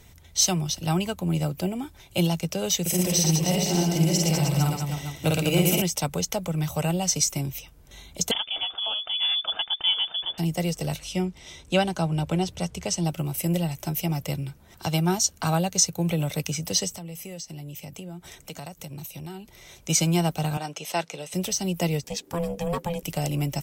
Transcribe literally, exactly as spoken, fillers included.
Somos la única comunidad autónoma en la que todos sus centros sanitarios han mantenido este galardón, lo que evidencia nuestra apuesta por mejorar la asistencia. Este sanitarios de la región llevan a cabo unas buenas prácticas en la promoción de la lactancia materna. Además, avala que se cumplen los requisitos establecidos en la iniciativa de carácter nacional, diseñada para garantizar que los centros sanitarios disponen de una política de alimentación